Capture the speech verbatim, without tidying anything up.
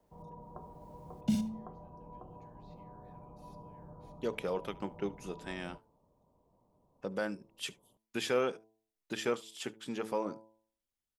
Yok ya, ortak nokta yoktu zaten ya. Ya ben çık dışarı dışarı çıkınca falan